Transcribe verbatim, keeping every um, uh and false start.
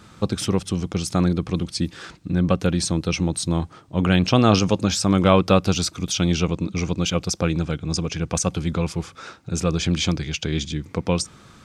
tych surowców wykorzystanych do produkcji baterii są też mocno ograniczone, a żywotność samego auta też jest krótsza niż żywotność auta spalinowego. No zobacz, ile Passatów i Golfów z lat osiemdziesiątych jeszcze jeździ po Polsce.